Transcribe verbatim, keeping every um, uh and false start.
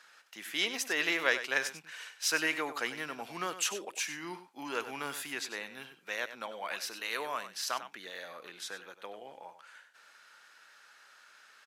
de fineste elever i klassen, så ligger Ukraine nummer et hundrede og toogtyve ud af et hundrede og firs lande verden over, altså lavere end Zambia og El Salvador og